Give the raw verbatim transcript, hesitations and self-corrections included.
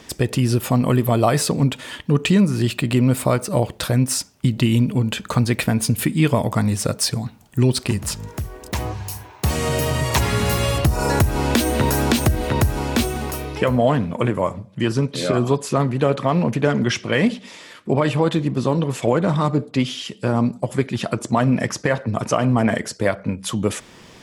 Expertise von Oliver Leisse und notieren Sie sich gegebenenfalls auch Trends, Ideen und Konsequenzen für Ihre Organisation. Los geht's! Ja, moin, Oliver. Wir sind ja. sozusagen wieder dran und wieder im Gespräch, wobei ich heute die besondere Freude habe, dich ähm, auch wirklich als meinen Experten, als einen meiner Experten zu befragen.